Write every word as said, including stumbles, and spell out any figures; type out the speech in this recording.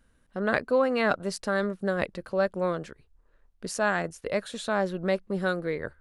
I'm not going out this time of night to collect laundry. Besides, the exercise would make me hungrier.